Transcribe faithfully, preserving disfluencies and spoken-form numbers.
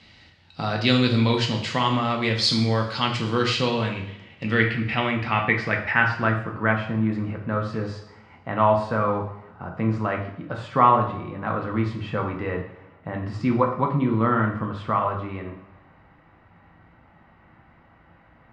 Uh, dealing with emotional trauma, we have some more controversial and, and very compelling topics like past life regression using hypnosis, and also uh, things like astrology, and that was a recent show we did, and to see what, what can you learn from astrology and